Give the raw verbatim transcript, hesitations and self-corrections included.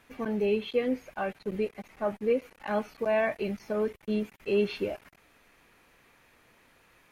foundations are to be established elsewhere in Southeast Asia.